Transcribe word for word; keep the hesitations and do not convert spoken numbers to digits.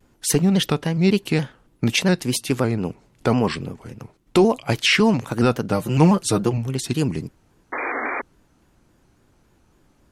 Соединенные Штаты Америки начинают вести войну, таможенную войну. То, о чем когда-то давно задумывались римляне.